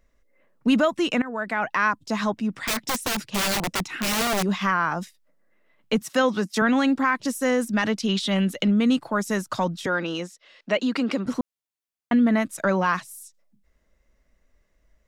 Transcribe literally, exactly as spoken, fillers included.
We built the Inner Workout app to help you practice self-care with the time you have. It's filled with journaling practices, meditations, and mini courses called Journeys that you can complete in ten minutes or less.